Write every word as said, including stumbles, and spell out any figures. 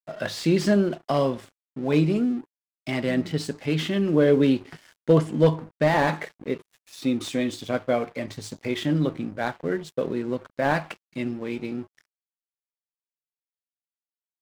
a season of waiting and anticipation where we both look back. It seems strange to talk about anticipation, looking backwards, but we look back in waiting